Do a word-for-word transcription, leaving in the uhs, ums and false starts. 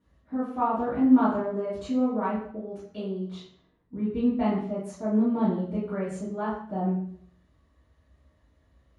Her father and mother lived to a ripe old age, reaping benefits from the money that Grace had left them.